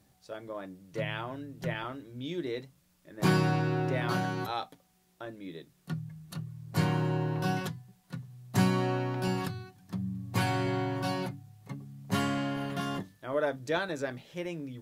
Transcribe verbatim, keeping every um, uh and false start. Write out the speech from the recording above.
So I'm going down, down, muted, and then down, up, unmuted. Now what I've done is I'm hitting the